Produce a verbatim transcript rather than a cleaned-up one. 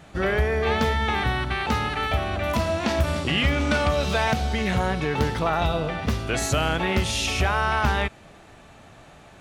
You know that behind every cloud the sun is shining.